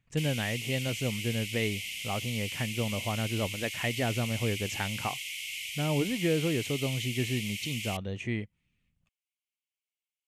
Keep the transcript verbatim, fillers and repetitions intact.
真的哪一天那是我们真的被老天爷看中的话，那至少我们在开价上面会有个参考。那我是觉得说有时候东西就是你尽早的去